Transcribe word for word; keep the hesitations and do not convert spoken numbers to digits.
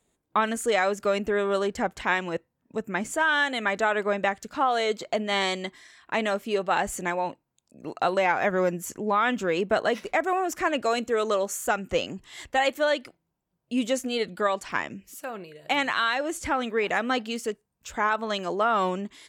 honestly, I was going through a really tough time with, with my son and my daughter going back to college. And then I know a few of us, and I won't lay out everyone's laundry, but like everyone was kind of going through a little something that I feel like you just needed girl time. So needed. And I was telling Reed, I'm like used to traveling alone,